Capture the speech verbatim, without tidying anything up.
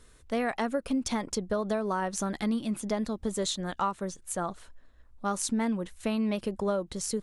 They are ever content to build their lives on any incidental position that offers itself, whilst men would fain make a globe to suit